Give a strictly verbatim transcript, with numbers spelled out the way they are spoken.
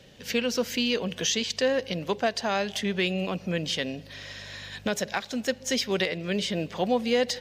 Philosophie und Geschichte in Wuppertal, Tübingen und München. neunzehnhundertachtundsiebzig wurde er in München promoviert